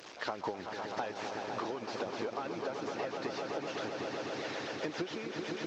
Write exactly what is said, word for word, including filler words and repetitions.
Erkrankung als Grund dafür an. Das ist heftig umstritten. Inzwischen